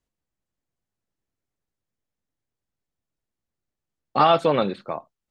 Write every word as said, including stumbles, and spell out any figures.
ああ、そうなんですか。